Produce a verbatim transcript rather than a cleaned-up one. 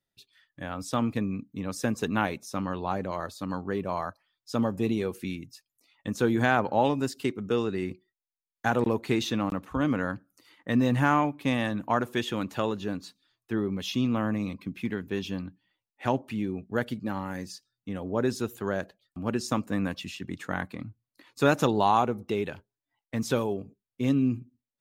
Uh, some can, you know, sense at night. Some are LiDAR, some are radar, some are video feeds. And so you have all of this capability at a location on a perimeter. And then how can artificial intelligence through machine learning and computer vision help you recognize, you know, what is a threat? What is something that you should be tracking? So that's a lot of data. And so in